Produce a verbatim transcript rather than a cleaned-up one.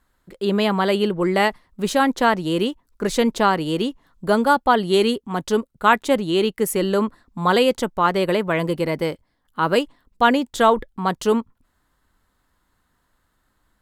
இமயமலையில் உள்ள விஷான்சார் ஏரி, கிருஷன்சார் ஏரி, கங்காபால் ஏரி மற்றும் காட்சர் ஏரிக்கு செல்லும் மலையேற்ற பாதைகளை வழங்குகிறது, அவை பனி ட்ரவுட் மற்றும்